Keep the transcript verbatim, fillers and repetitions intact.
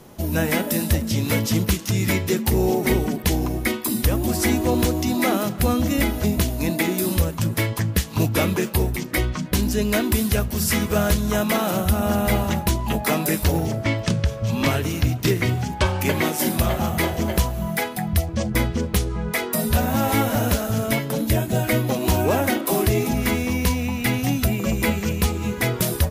nayatenze kino kimpitiriddeko yakusiba omutima gwange ngendeyo matu mugambeko nze ngambye nja kusiba nyama mugambeko maliride ge mazima